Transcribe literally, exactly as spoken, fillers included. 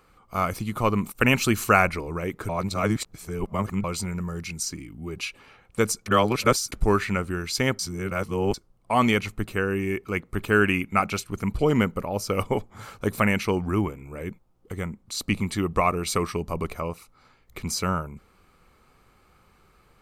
Uh, I think you called them financially fragile, right? Was an emergency, which that's a portion of your sample on the edge of precarity, like precarity, not just with employment, but also like financial ruin, right? Again, speaking to a broader social public health concern.